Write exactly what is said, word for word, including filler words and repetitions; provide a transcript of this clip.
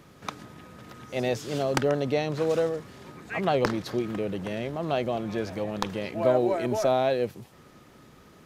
and it's, you know, during the games or whatever, I'm not gonna be tweeting during the game. I'm not gonna just go in the game, go inside if.